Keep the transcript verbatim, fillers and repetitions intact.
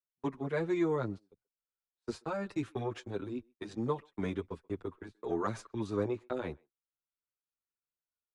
But whatever your answer, society, fortunately, is not made up of hypocrites or rascals of any kind.